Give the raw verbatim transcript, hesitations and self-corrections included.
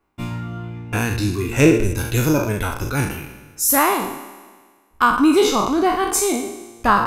and he will help in the development of the country. Sir, আপনি যে স্বপ্ন দেখাচ্ছেন তা